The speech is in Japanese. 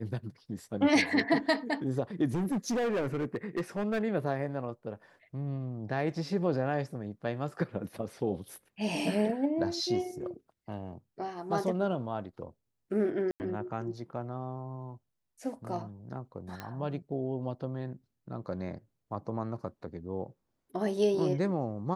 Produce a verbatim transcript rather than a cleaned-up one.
何のにさんにちでさ、え、全然違うじゃん、それって。え、そんなに今大変なのって言ったら、うーん、第一志望じゃない人もいっぱいいますからさ、そうっつって。へらしいっすよ。うん。わあ、ままあ、あでも、そんなのもありと。うんうんこんな感うん。じかな。そううか。ん、なんかね、あんまりこう、まとめ、なんかね、まとまんなかったけど、あ、いえいうん、でえ。も、ま